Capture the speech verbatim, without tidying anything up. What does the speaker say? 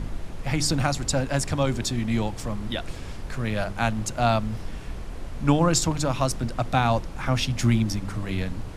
Hae-Sun has returned, has come over to New York from yeah. Korea, and um, Nora is talking to her husband about how she dreams in Korean.